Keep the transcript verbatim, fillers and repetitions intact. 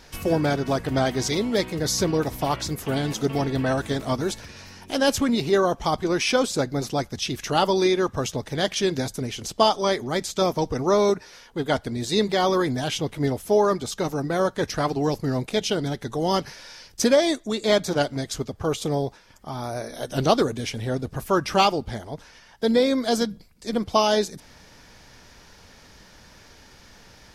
formatted like a magazine, making us similar to Fox and Friends, Good Morning America, and others. And that's when you hear our popular show segments like the Chief Travel Leader, Personal Connection, Destination Spotlight, Right Stuff, Open Road. We've got the Museum Gallery, National Communal Forum, Discover America, Travel the World from Your Own Kitchen. I mean, I could go on. Today, we add to that mix with a personal, uh, another edition here, the Preferred Travel Panel. The name, as it, it implies...